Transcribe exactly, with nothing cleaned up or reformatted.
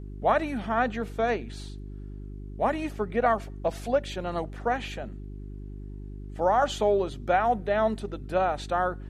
Why do you hide your face? Why do you forget our affliction and oppression? For our soul is bowed down to the dust. Our